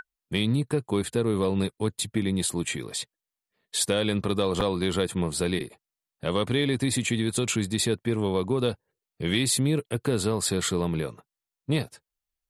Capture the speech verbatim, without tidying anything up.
И никакой второй волны оттепели не случилось. Сталин продолжал лежать в мавзолее. А в апреле тысяча девятьсот шестьдесят первого года весь мир оказался ошеломлен. Нет,